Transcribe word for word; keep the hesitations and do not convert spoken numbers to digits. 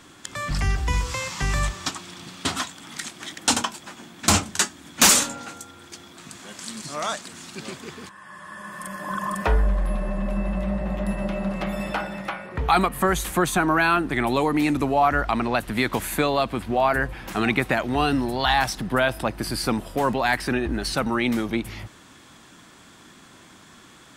All right. I'm up first, first time around. They're gonna lower me into the water. I'm gonna let the vehicle fill up with water. I'm gonna get that one last breath like this is some horrible accident in a submarine movie.